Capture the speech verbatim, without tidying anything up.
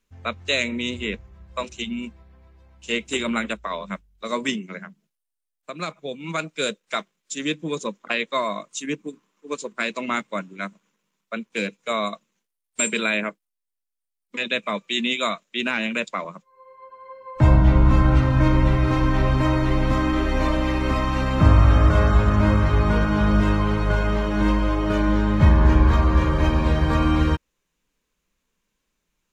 รับแจ้งมีเหตุต้องทิ้งเค้กที่กำลังจะเป่าครับแล้วก็วิ่งเลยครับสำหรับผมวันเกิดกับชีวิตผู้ประสบภัยก็ชีวิตผู้ผู้ประสบภัยต้องมาก่อนอยู่แล้วครับวันเกิดก็ไม่เป็นไรครับไม่ได้เป่าปีนี้ก็ปีหน้ายังได้เป่าครับ